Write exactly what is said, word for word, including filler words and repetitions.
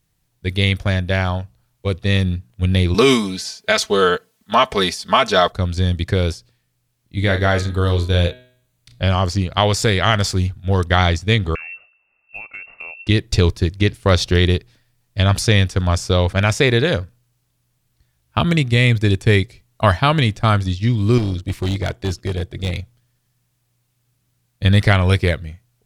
the game plan down. But then when they lose, that's where my place, my job comes in, because you got guys and girls that, and obviously I would say honestly, more guys than girls, get tilted, get frustrated. And I'm saying to myself, and I say to them, how many games did it take, or how many times did you lose before you got this good at the game? And they kind of look at me.